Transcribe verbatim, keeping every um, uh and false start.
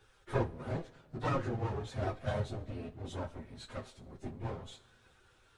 Correct. The doctor will always have, as indeed was often his custom within Dios.